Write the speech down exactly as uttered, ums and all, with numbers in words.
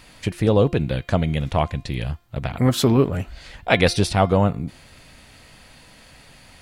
should feel open to coming in and talking to you about it. Absolutely. I guess just how going